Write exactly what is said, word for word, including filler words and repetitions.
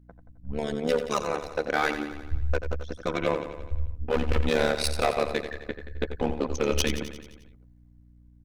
No nie upadam w te dragi. To wszystko wygląda. Boli pewnie strata tych, tych, tych punktów przeroczych.